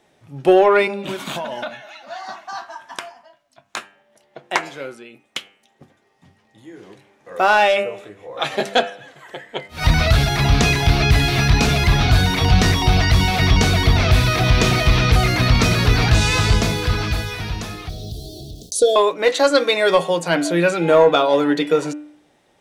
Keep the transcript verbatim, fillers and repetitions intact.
Boring with Paul. And Josie. You are Bye. A filthy whore. So, Mitch hasn't been here the whole time, so he doesn't know about all the ridiculousness.